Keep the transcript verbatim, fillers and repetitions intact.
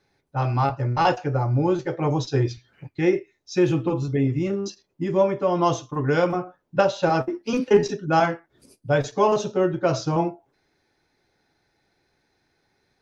da matemática, da música para vocês, ok? Sejam todos bem-vindos e vamos então ao nosso programa da chave interdisciplinar da Escola Superior de Educação